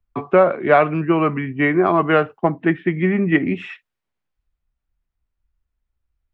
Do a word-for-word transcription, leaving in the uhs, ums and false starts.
da yardımcı olabileceğini ama biraz komplekse girince iş